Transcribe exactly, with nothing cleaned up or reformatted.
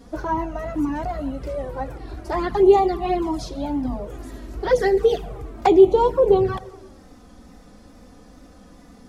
Dejar marah-marah gitu ya kan. Soalnya kan dia anaknya emosian dong. Terus nanti editnya aku udah gak